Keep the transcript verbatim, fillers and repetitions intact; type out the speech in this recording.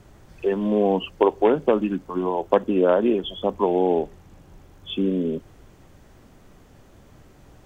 hemos propuesto al directorio partidario y eso se aprobó sin